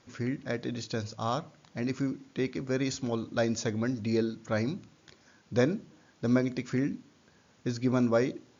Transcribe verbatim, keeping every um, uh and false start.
field at a distance r, and if you take a very small line segment dl prime, then the magnetic field is given by